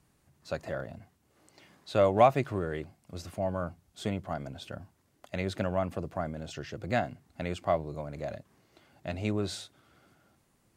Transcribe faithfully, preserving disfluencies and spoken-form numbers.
sectarian. So Rafi Hariri was the former Sunni prime minister, and he was going to run for the prime ministership again, and he was probably going to get it. And he was